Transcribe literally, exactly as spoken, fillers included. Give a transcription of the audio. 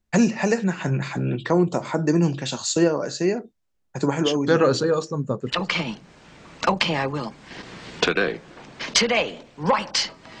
هل هل احنا هن- هنكونتر حد منهم كشخصيه رئيسيه؟ هتبقى حلوه قوي الشخصيه دي. الرئيسيه اصلا بتاعت الفيلم. Okay. Okay, I will. Today. Today. Right.